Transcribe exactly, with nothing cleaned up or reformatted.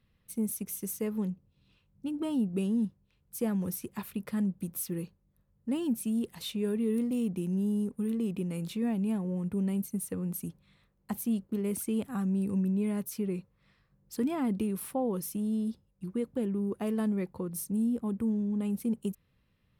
nineteen sixty-seven nígbẹ̀yìngbẹ́yín tí a mọ̀ sí African Beats rẹ̀, lẹ́yìn tí àṣeyọrí orílẹ̀-èdè ní orílẹ̀-èdè Nàìjíríà ní àwọn ọdún nineteen seventy àti ìpilẹ̀ṣẹ̀ àmì òmìnira tirẹ̀. Sunny Adé fọwọ́ sí ìwé pẹ̀lú Island Records ní ọdún nineteen eighty.